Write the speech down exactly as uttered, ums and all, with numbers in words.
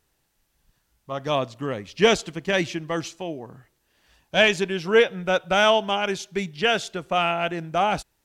By God's grace. Justification, verse four. As it is written, that thou mightest be justified in thy